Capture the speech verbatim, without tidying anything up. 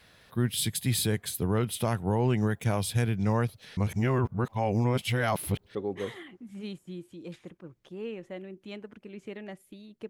Route sixty-six, the roadstock rolling rickhouse headed north. Sí, sí, sí, Esther, ¿por qué? O sea, no entiendo por qué lo hicieron así. ¿Qué